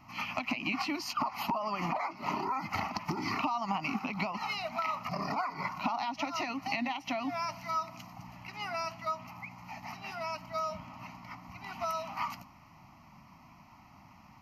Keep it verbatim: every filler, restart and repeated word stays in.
Okay, you two stop following me. Call him, honey. Go. Call Astro, too. And Astro. Come here, Astro. Come here, Astro. Come here, Astro. Give me a bone.